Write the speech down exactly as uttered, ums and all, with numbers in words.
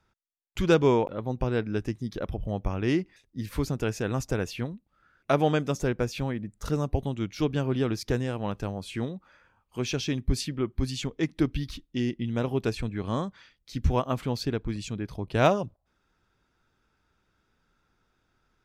Tout d'abord, avant de parler de la technique à proprement parler, il faut s'intéresser à l'installation. Avant même d'installer le patient, il est très important de toujours bien relire le scanner avant l'intervention, rechercher une possible position ectopique et une malrotation du rein qui pourra influencer la position des trocars.